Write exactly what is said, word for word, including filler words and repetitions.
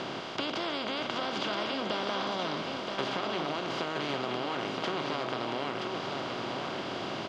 Peter Idiot was driving Bella home. It was probably one thirty in the morning, two o'clock in the morning.